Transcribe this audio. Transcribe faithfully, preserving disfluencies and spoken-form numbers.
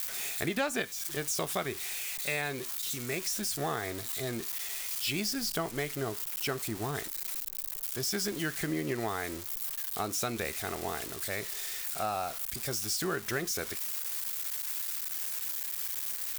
And he does it. It's so funny. And he makes this wine, and Jesus don't make no junky wine. This isn't your communion wine on Sunday kind of wine, okay? Uh, because the steward drinks it.